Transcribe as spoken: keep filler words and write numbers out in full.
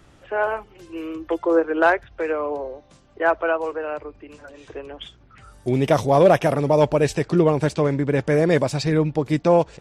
un poco de relax, pero ya para volver a la rutina de entrenos. Única jugadora que ha renovado por este Club Baloncesto Bembibre P D M, vas a seguir un poquito